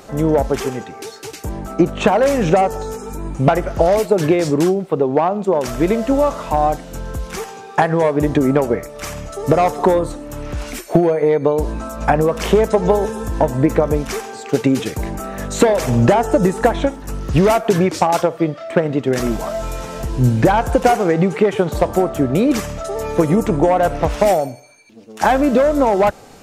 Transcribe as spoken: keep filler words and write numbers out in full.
new opportunities. It challenged us, but it also gave room for the ones who are willing to work hard and who are willing to innovate. But of course, who are able and who are capable of becoming strategic. So that's the discussion you have to be part of in twenty twenty-one. That's the type of education support you need for you to go out and perform. And we don't know what